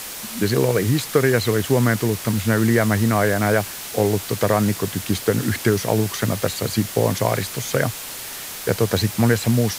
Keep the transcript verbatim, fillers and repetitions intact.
Ja silloin oli historia, se oli Suomeen tullut tämmöisenä ylijäämähinaajana ja ollut tota rannikkotykistön yhteysaluksena tässä Sipoon saaristossa ja, ja tota sitten monessa muussa